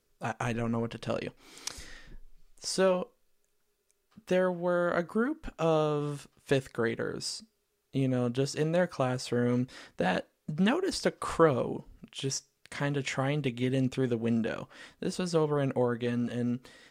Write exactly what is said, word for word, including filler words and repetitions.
I, I don't know what to tell you. So there were a group of fifth graders, you know, just in their classroom that noticed a crow just kind of trying to get in through the window. This was over in Oregon, and